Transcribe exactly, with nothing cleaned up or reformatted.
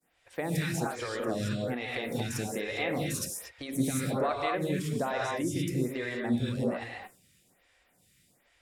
fantastic storyteller and a fantastic data analyst. He's got a block data which dives deep into the Ethereum mempool internet.